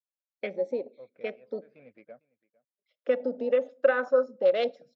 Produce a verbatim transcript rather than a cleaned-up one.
Es decir, okay. que, tú, ¿qué significa? Que tú tires trazos derechos.